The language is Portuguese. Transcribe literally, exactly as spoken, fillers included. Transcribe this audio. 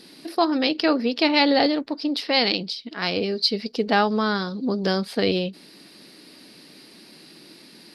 Me formei que eu vi que a realidade era um pouquinho diferente. Aí eu tive que dar uma mudança aí.